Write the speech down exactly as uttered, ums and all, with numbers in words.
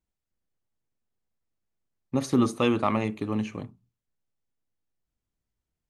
نفس الستايل بتاع ماجد الكدواني شويه.